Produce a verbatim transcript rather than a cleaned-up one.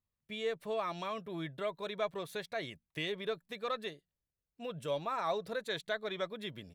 P. F. ଓ. Amount ୱିଥ୍‌ଡ୍ର କରିବା ପ୍ରୋସେସ୍‌ଟା ଏତେ ବିରକ୍ତିକର ଯେ ମୁଁ ଜମା ଆଉଥରେ ଚେଷ୍ଟା କରିବାକୁ ଯିବିନି ।